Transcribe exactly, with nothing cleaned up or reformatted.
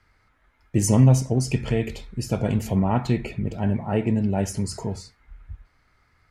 Besonders ausgeprägt ist dabei Informatik mit einem eigenen Leistungskurs.